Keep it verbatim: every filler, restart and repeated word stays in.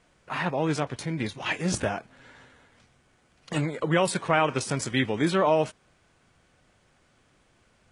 I have all these opportunities. Why is that? And we also cry out of the sense of evil. These are all